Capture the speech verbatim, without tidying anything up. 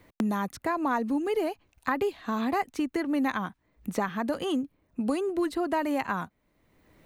ᱱᱟᱡᱠᱟ ᱢᱟᱞᱵᱷᱩᱢᱤ ᱨᱮ ᱟᱹᱰᱤ ᱦᱟᱦᱟᱲᱟᱜ ᱪᱤᱛᱟᱹᱨ ᱢᱮᱱᱟᱜᱼᱟ ᱡᱟᱦᱟᱸ ᱫᱚ ᱤᱧ ᱵᱟᱹᱧ ᱵᱩᱡᱷᱟᱹᱣ ᱫᱟᱲᱮᱭᱟᱜᱼᱟ ᱾